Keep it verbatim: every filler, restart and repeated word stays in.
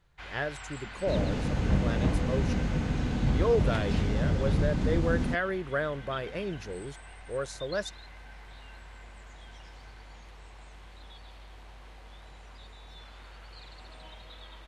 as to the cause of the planet's motion. The old idea was that they were carried round by angels or celestials.